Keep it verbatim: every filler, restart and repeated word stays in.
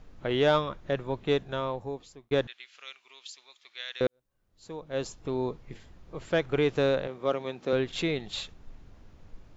A young advocate now hopes to get the different groups to work together so as to eff- affect greater environmental change.